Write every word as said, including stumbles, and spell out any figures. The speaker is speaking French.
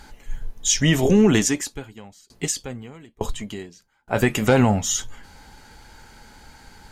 Suivront les expériences espagnoles et portugaises, avec Valence.